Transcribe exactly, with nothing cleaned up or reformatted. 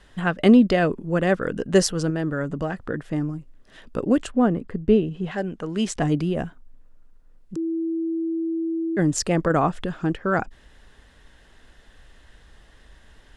have any doubt whatever that this was a member of the Blackbird family, but which one it could be he hadn't the least idea. And scampered off to hunt her up.